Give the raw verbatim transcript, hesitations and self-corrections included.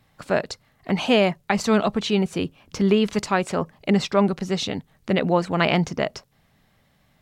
foot, and here I saw an opportunity to leave the title in a stronger position than it was when I entered it.